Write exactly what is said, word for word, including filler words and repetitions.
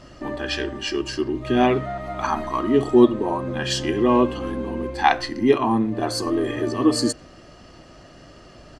منتشر میشد شروع کرد و همکاری خود با آن نشریه را تا هنگام تعطیلی آن در سال هزار و سیصد